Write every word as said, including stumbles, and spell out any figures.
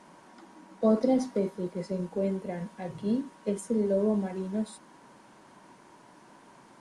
Otra especie que se encuentran aquí es el lobo marino sueco.